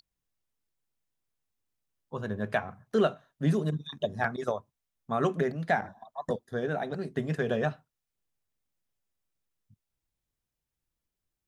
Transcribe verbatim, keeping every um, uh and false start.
Ô, thời điểm nhập cảng à? Tức là ví dụ như anh cảnh hàng đi rồi mà lúc đến cảng nó nộp thuế là anh vẫn bị tính cái thuế đấy à?